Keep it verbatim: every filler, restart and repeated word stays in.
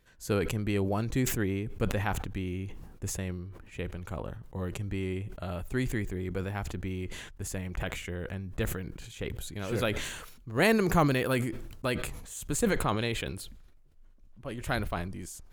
So it can be a one, two, three, but they have to be the same shape and color. Or it can be a three, three, three, but they have to be the same texture and different shapes. You know, sure. It's like random combination, like like specific combinations. But you're trying to find these